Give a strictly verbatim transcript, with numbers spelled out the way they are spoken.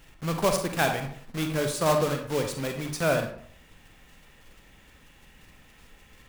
From across the cabin, Nico's sardonic voice made me turn.